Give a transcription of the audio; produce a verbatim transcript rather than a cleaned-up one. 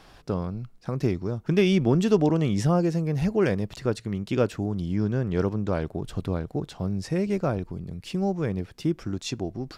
어떤 상태이고요. 근데 이 뭔지도 모르는 이상하게 생긴 해골 엔에프티가 지금 인기가 좋은 이유는 여러분도 알고 저도 알고 전 세계가 알고 있는 킹 오브 엔에프티 블루칩 오브